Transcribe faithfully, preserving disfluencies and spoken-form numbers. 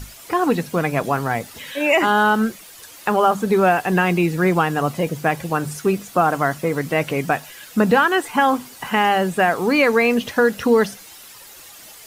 God, we just want to get one right. Yeah. Um, and we'll also do a, a nineties rewind that'll take us back to one sweet spot of our favorite decade. But Madonna's health has uh, rearranged her tour